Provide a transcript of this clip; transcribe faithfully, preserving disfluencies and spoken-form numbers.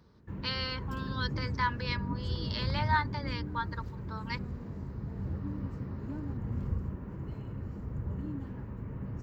Es un hotel también muy elegante de cuatro puntos